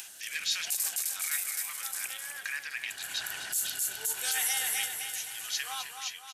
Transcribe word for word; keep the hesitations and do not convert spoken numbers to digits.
Diverses arran reglamentari concreten aquests ensenyaments. Rob, Rob.